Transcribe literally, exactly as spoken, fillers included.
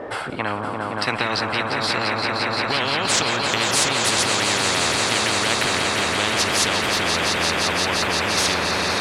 you know, you know, ten thousand people. So, well, also it, it seems as though your, uh, your new record lends itself to a, a more cohesive